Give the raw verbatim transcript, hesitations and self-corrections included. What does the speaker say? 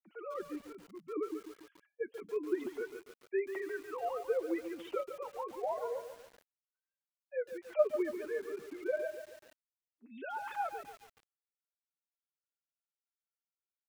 And our defense ability is to believe in it, thinking and knowing that we can shut someone's water off. And because we've been able to do that, not having